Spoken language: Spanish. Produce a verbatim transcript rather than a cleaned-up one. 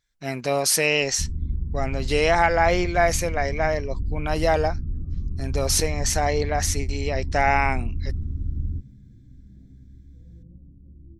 Entonces, cuando llegas a la isla, esa es la isla de los Cunayala, entonces en esa isla sí, ahí están